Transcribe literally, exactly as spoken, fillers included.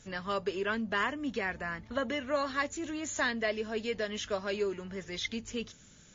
ها به ایران برمیگردن و به راحتی روی صندلی‌های دانشگاه‌های علوم پزشکی تک